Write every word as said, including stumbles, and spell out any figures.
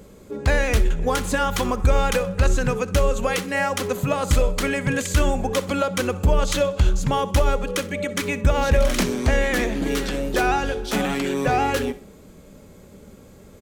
Hey, one time for my guard up, blessing overdose right now with the floss up. Really, really soon, we'll go pull up in the Porsche. Small boy with the bigger, bigger guard up. Hey, darling, darling.